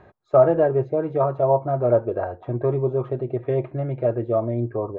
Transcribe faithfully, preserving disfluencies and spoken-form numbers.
ساره در بسیاری جاها جواب ندارد بدهد، چون طوری بزرگ شده که فکر نمی‌کرده جامعه اینطور